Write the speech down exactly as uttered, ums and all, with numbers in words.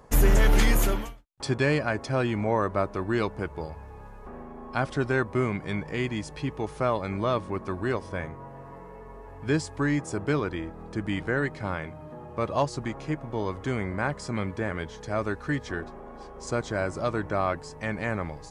Today I tell you more about the real Pitbull. After their boom in the eighties, people fell in love with the real thing. This breed's ability to be very kind, but also be capable of doing maximum damage to other creatures, such as other dogs and animals.